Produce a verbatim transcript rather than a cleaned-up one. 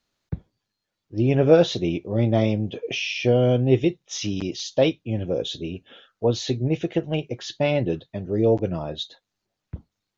The university, renamed Chernivtsi State University, was significantly expanded and reorganized.